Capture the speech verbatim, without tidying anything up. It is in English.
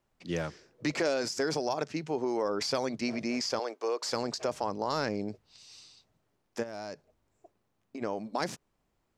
Yeah. Because there's a lot of people who are selling D V Ds, selling books, selling stuff online that, you know, my